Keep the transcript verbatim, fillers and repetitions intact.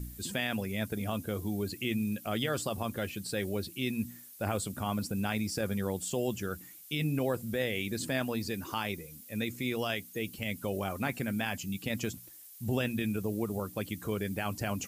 his family, Anthony Hunka, who was in uh, Yaroslav Hunka, I should say, was in the House of Commons, the ninety-seven-year-old soldier in North Bay. This family's in hiding, and they feel like they can't go out. And I can imagine you can't just blend into the woodwork like you could in downtown